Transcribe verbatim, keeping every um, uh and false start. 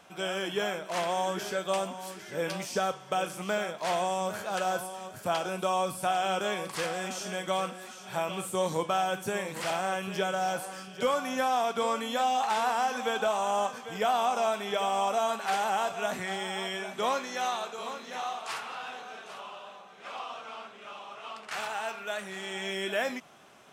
قیه عاشقان امشب بزم آخر است، فردا سر تشنگان هم صحبت خنجر است. دنیا دنیا الوداع، یاران یاران الرحیل. دنیا دنیا الوداع، یاران یاران الرحیل.